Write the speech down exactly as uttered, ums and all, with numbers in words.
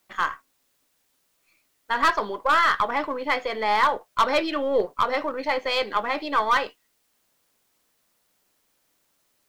ค่ะแล้วถ้าสมมุติว่าเอาไปให้คุณวิชัยเซ็นแล้วเอาไปให้พี่ดูเอาไปให้คุณวิชัยเซ็นเอาไปให้พี่น้อย